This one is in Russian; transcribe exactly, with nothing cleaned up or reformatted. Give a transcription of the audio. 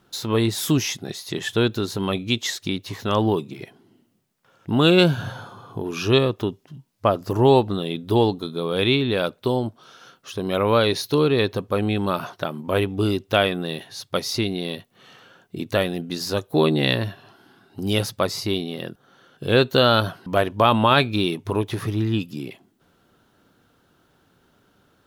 своей сущности, что это за магические технологии. Мы уже тут подробно и долго говорили о том, что мировая история – это помимо там, борьбы, тайны спасения и тайны беззакония, не спасения, это борьба магии против религии.